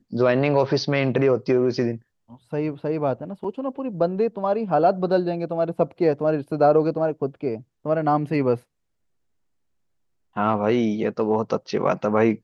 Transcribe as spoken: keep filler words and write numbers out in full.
Joining office में entry होती होगी उसी दिन। सही सही बात है ना, सोचो ना, पूरी बंदे तुम्हारी हालात बदल जाएंगे, तुम्हारे सबके, तुम्हारे रिश्तेदारों के, तुम्हारे खुद के, तुम्हारे नाम से ही बस। हाँ भाई, ये तो बहुत अच्छी बात है भाई।